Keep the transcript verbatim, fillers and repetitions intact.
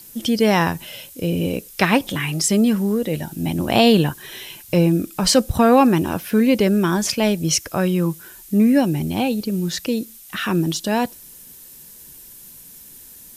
de der øh, guidelines inde i hovedet, eller manualer, øhm, og så prøver man at følge dem meget slavisk, og jo nyere man er i det, måske har man større